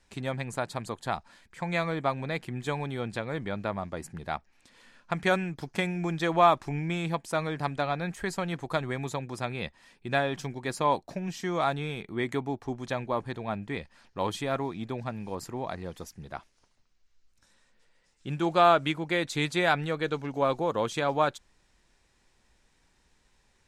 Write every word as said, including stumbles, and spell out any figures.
기념 행사 참석차 평양을 방문해 김정은 위원장을 면담한 바 있습니다. 한편 북핵 문제와 북미 협상을 담당하는 최선희 북한 외무성 부상이 이날 중국에서 콩슈 안위 외교부 부부장과 회동한 뒤 러시아로 이동한 것으로 알려졌습니다. 인도가 미국의 제재 압력에도 불구하고 러시아와